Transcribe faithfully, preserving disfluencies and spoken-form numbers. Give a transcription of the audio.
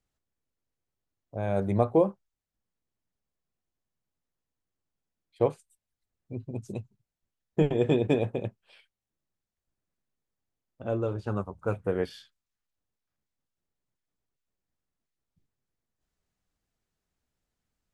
آه دي مكوة. شفت. يلا يا باشا، انا فكرت يا باشا.